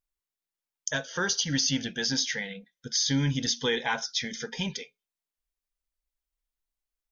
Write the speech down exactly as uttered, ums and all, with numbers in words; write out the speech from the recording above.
At first he received a business training, but soon he displayed aptitude for painting.